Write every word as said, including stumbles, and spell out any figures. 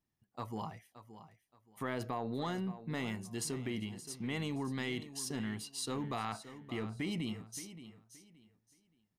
of life. For as by one man's disobedience many were made sinners, so by the obedience